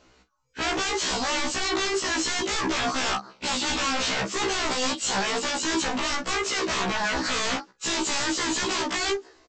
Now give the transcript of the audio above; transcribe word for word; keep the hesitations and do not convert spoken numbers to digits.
如果采用相关信息断掉后，必须到首次办理请问信息情况登记表的栏行进行信息变更。